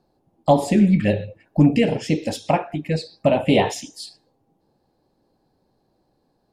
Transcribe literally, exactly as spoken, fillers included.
El seu llibre conté receptes pràctiques per a fer àcids.